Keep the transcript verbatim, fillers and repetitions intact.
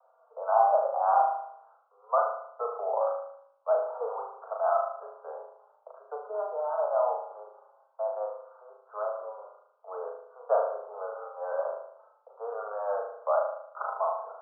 And I had asked months before, like, hey, will you come out to sing? And she's like, yeah, yeah, I know, sweetie. And then she's drinking with, she's out drinking with Ramirez. And David Ramirez is like, come on,